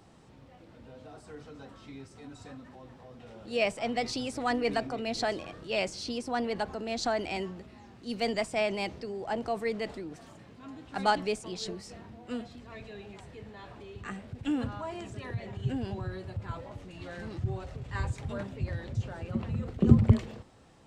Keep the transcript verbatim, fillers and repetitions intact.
The, the assertion that she is innocent of all, all the... Yes, and that she is one with the commission. Yes, she is one with the commission and even the Senate to uncover the truth about these issues. Mm. She's arguing is kidnapping. Ah. Mm. Why is there a need mm. for the Camp of Mayor mm. would ask for a fair trial? Do you feel that